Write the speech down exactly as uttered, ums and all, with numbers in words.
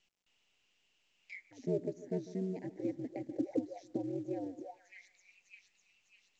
Джой, подскажи мне ответ на этот вопрос, что мне делать?